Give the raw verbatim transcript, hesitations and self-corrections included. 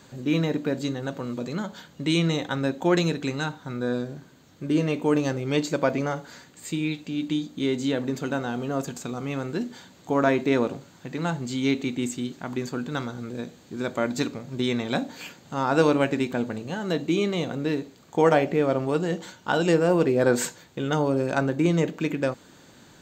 DNA repair gene என்ன பண்ணணும் பார்த்தீங்கன்னா, டிஎன்ஏ அந்த கோடிங் இருக்கு இல்லைங்களா, அந்த டிஎன்ஏ கோடிங் அந்த இமேஜில் பார்த்தீங்கன்னா சிடிடிஏஜி அப்படின்னு சொல்லிட்டு அந்த அமினோ ஆசிட்ஸ் எல்லாமே வந்து கோடாகிட்டே வரும் ரைட்டுங்களா. ஜிஏடிடிசி அப்படின்னு சொல்லிட்டு நம்ம அந்த இதில் படிச்சிருப்போம் டிஎன்ஏல. அதை ஒரு வாட்டி ரீகால் பண்ணிங்க. அந்த டிஎன்ஏ வந்து கோடாகிட்டே வரும்போது அதில் ஏதாவது ஒரு எரர்ஸ் இல்லைனா ஒரு அந்த டிஎன்ஏ ரிப்ளிகேட்டை